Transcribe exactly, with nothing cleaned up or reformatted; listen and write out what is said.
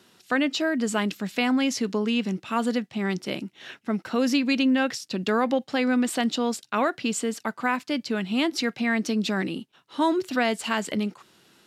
Furniture designed for families who believe in positive parenting. From cozy reading nooks to durable playroom essentials, our pieces are crafted to enhance your parenting journey. Home Threads has an incredible